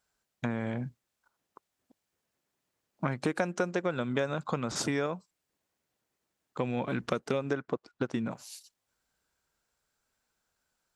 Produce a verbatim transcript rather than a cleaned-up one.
Eh, Oye, ¿qué cantante colombiano es conocido como el patrón del pop latino?